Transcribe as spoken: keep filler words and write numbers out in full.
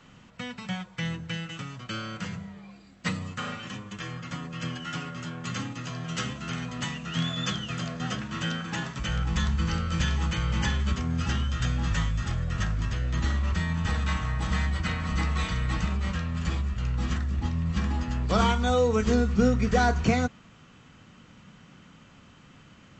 Well, I know a new boogie that can